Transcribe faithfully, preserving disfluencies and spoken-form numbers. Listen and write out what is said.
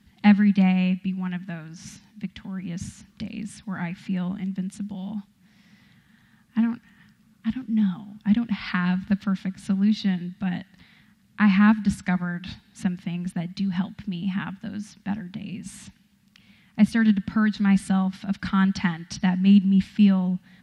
every day be one of those victorious days where I feel invincible. I don't I don't know. I don't have the perfect solution, but I have discovered some things that do help me have those better days. I started to purge myself of content that made me feel